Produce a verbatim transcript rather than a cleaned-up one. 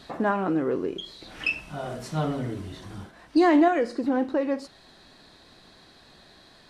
Not on the release. Uh, it's not on the release, no. Yeah, I noticed, because when I played it...